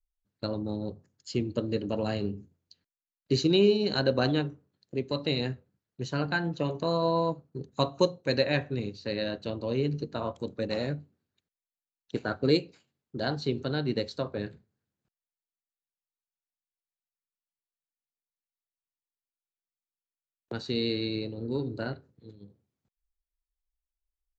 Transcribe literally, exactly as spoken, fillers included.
kalau mau simpen di tempat lain. Di sini ada banyak reportnya ya. Misalkan contoh output P D F nih, saya contohin kita output P D F, kita klik dan simpennya di desktop ya. Masih nunggu bentar. Hmm.